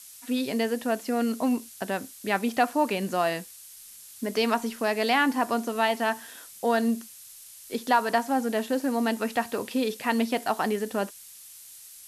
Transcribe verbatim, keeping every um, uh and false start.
wie ich in der Situation um, oder ja, wie ich da vorgehen soll. Mit dem, was ich vorher gelernt habe und so weiter. Und ich glaube, das war so der Schlüsselmoment, wo ich dachte, okay, ich kann mich jetzt auch an die Situation